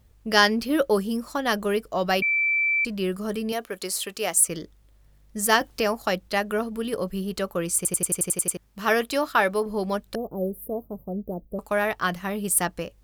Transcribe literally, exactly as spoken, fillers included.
গান্ধীৰ অহিংস নাগৰিক অবাধ্য দীৰ্ঘদিনীয়া প্ৰতিশ্ৰুতি আছিল, যাক তেওঁ সত্যাগ্ৰহ বুলি অভিহিত কৰিছিল, ভাৰতীয় সাৰ্বভৌমত্ব আৰু স্বশাসন প্ৰাপ্ত কৰাৰ আধাৰ হিচাপে।